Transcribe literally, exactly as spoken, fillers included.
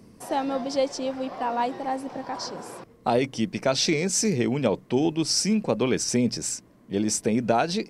Esse é o meu objetivo, ir para lá e trazer para Caxias. A equipe caxiense reúne ao todo cinco adolescentes. Eles têm idade